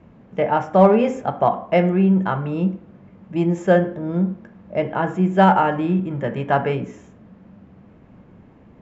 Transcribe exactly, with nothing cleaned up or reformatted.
there are stories about Amrin Amin Vincent Ng and Aziza Ali in the database